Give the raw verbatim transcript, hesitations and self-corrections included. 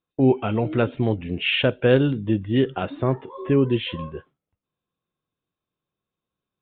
au à l'emplacement d'une chapelle dédiée à sainte Théodechilde.